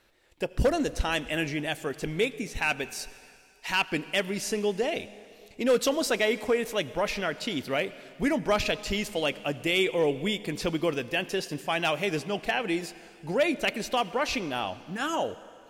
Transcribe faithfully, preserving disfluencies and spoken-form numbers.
to put in the time, energy, and effort to make these habits happen every single day. You know, it's almost like I equate it to like brushing our teeth, right? We don't brush our teeth for like a day or a week until we go to the dentist and find out, hey, there's no cavities. Great, I can stop brushing now. No,